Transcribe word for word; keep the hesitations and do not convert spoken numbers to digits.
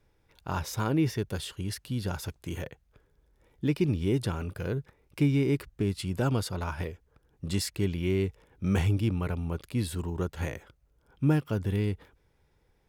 آسانی سے تشخیص کی جا سکتی ہے، لیکن یہ جان کر کہ یہ ایک پیچیدہ مسئلہ ہے جس کے لیے مہنگی مرمت کی ضرورت ہے، میں قدرے